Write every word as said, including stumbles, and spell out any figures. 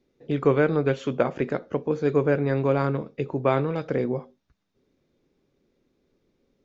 Il governo del Sudafrica propose ai governi angolano e cubano la tregua.